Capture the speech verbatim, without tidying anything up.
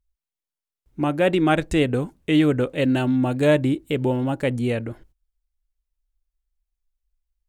Magadi mar tedo iyudo e nam Magadi e boma ma Kajiado.